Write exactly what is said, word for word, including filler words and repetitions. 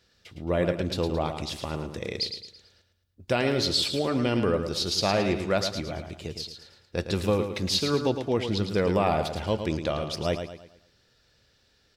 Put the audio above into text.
right up until Rocky's final days. Diane is a sworn member of the Society of Rescue Advocates that devote considerable portions of their lives to helping dogs like